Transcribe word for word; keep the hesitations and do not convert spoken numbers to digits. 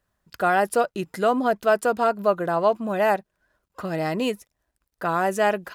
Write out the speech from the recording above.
भुतकाळाचो इतलो म्हत्वाचो भाग वगडावप म्हळ्यार खऱ्यांनीच काळजार